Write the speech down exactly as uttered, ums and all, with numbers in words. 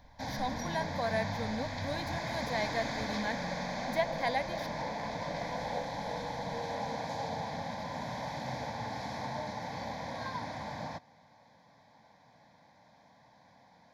সংকুলান করার জন্য প্রয়োজনীয় জায়গার পরিমাণ, যা খেলাটি